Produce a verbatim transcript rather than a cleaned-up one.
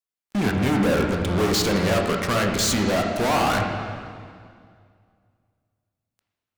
You knew better than to waste any effort trying to see that fly.